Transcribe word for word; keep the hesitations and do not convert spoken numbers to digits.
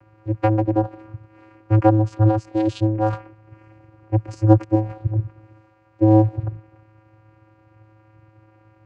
言ったんだけど、あんたもその精神がやっぱすごくて、で、